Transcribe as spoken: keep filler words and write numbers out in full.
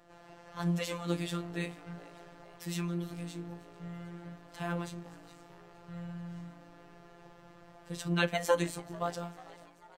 안 되신 분도 계셨는데 드신 분들도 계시고 다양하신 분. 그 전날 팬사도 있었고. 맞아,